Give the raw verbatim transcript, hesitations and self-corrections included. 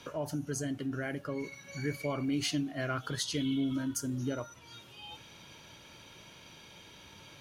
often present in radical Reformation-era Christian movements in Europe.